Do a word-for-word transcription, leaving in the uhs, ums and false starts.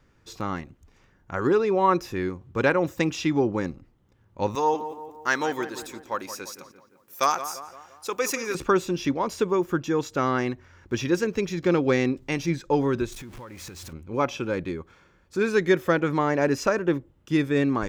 Stein. I really want to, but I don't think she will win. Although, I'm over this two-party system. Thoughts? So basically this person, she wants to vote for Jill Stein, but she doesn't think she's going to win, and she's over this two-party system. What should I do? So this is a good friend of mine. I decided to give in my